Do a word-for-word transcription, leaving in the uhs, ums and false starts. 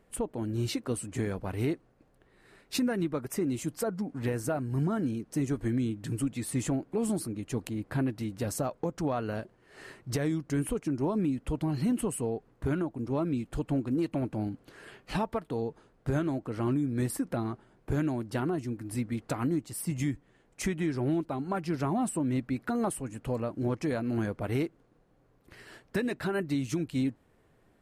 초동 인식 거수 줘야 바래. 신다니바가 체니슈 짜주 레자 무마니 전쇼뱀이 정수지 세숑 로송성기 조기 카나디 자사 오투알라 자유 전소춘 로미 토통 렌소소 변호군 로미 토통 그 니통통 라파토 변호 그 장류 메스탄 변호 자나 중지비 자뉴지 시주 최대 롱탄 마주 장와소 메비 강가 소주 토라 오저야 농여 바래. 근데 카나디 중기